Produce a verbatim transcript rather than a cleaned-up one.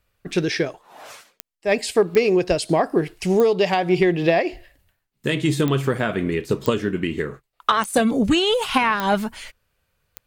to the show. Thanks for being with us, Mark. We're thrilled to have you here today. Thank you so much for having me. It's a pleasure to be here. Awesome. We have